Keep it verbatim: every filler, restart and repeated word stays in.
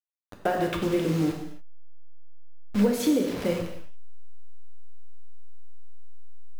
Pas de trouver le mot. Voici les faits.